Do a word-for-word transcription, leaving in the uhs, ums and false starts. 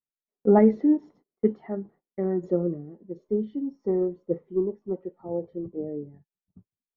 Licensed to Tempe, Arizona, the station serves the Phoenix metropolitan area.